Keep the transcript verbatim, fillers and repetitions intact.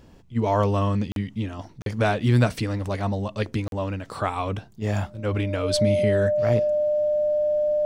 you are alone, that you, you know, like that, even that feeling of like, I'm al- like being alone in a crowd. Yeah. Nobody knows me here. Right.